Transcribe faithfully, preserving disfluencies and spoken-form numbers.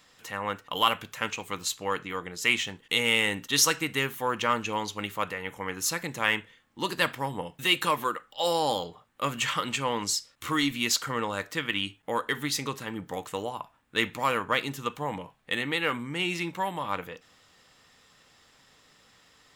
talent, a lot of potential for the sport, the organization. And just like they did for Jon Jones when he fought Daniel Cormier the second time, look at that promo. They covered all of Jon Jones' previous criminal activity, or every single time he broke the law. They brought it right into the promo, and it made an amazing promo out of it.